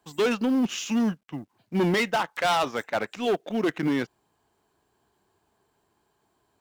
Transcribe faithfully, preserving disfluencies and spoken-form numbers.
os dois num surto, no meio da casa, cara. Que loucura que não ia ser.